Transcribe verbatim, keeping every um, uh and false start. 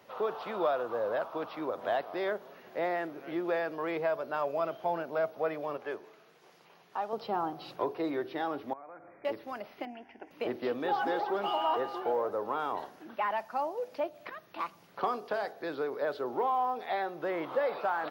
Put you out of there. That puts you back there. And you, Anne-Marie, have it now one opponent left. What do you want to do? I will challenge. Okay, your challenge, Marla. Just if, want to send me to the bench. If you miss this one, it's for the round. Got a cold? Take contact. Contact is a, as a wrong, and the daytime